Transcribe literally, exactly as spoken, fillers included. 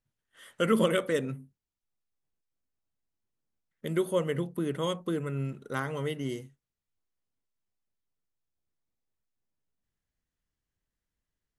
แล้วทุกคนก็เป็นเป็นทุกคนเป็นทุกปืนเพราะว่าปืนมันล้างมาไม่ดี